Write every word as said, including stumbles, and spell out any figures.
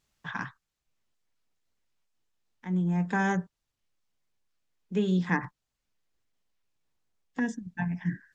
ค่ะอันนี้ก็ดีค่ะน่าสนใจค่ะ